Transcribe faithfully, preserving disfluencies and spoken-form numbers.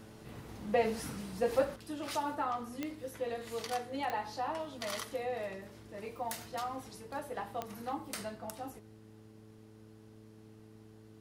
Ben, vous n'êtes pas toujours pas entendu, puisque là, vous revenez à la charge, mais est-ce que euh, vous avez confiance? Je ne sais pas, c'est la force du nom qui vous donne confiance.